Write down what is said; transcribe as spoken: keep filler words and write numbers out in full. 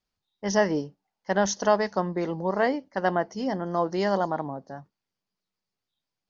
És a dir, que no es trobe com Bill Murray cada matí en un nou dia de la marmota.